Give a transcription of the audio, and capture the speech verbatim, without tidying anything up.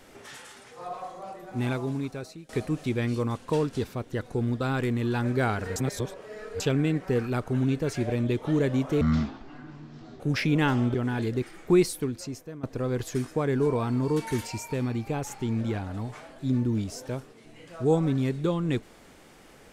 Nella comunità Sikh tutti vengono accolti e fatti accomodare nell'hangar. Specialmente la comunità si prende cura di te cucinando, ed è questo il sistema attraverso il quale loro hanno rotto il sistema di caste indiano, induista, uomini e donne